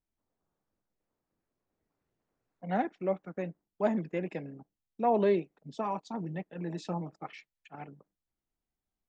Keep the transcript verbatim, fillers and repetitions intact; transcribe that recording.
انا عارف اللي هو بتاع تاني، وهم بتاعي كان منه. لا والله، كان صاحب واحد صاحبي هناك قال لي لسه هو ما فتحش، مش عارف بقى.